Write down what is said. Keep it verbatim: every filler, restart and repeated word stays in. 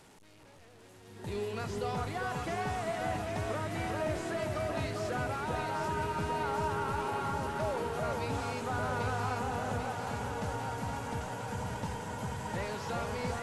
Una storia che tra mille secoli sarà ancora viva. Pensami